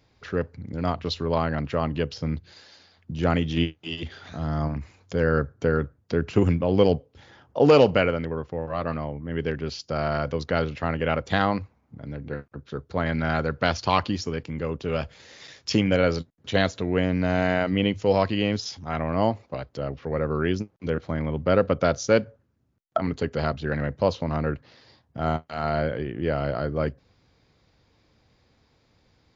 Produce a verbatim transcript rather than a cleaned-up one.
trip. They're not just relying on John Gibson, Johnny G. Um, they're they're they're doing a little a little better than they were before. I don't know. Maybe they're just uh, those guys are trying to get out of town, and they're they're, they're playing uh, their best hockey so they can go to a team that has a chance to win uh, meaningful hockey games. I don't know, but uh, for whatever reason, they're playing a little better. But that said, I'm going to take the Habs here anyway, plus one hundred. Uh, uh, yeah, I, I like